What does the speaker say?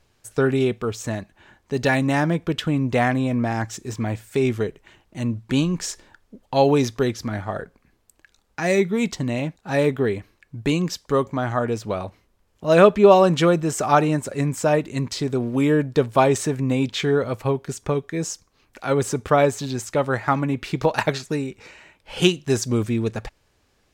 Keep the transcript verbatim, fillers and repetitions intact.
thirty-eight percent. The dynamic between Danny and Max is my favorite, and Binks always breaks my heart. I agree, Tanae. I agree. Binks broke my heart as well. Well, I hope you all enjoyed this audience insight into the weird, divisive nature of Hocus Pocus. I was surprised to discover how many people actually hate this movie with a